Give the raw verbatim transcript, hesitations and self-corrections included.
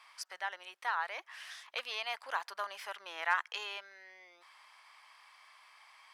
ospedale militare e viene curato da un'infermiera e